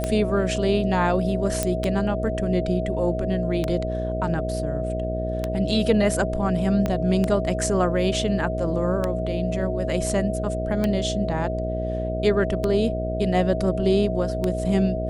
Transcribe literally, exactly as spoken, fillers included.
Feverishly now he was seeking an opportunity to open and read it unobserved, an eagerness upon him that mingled exhilaration at the lure of danger with a sense of premonition that, irritably, inevitably was with him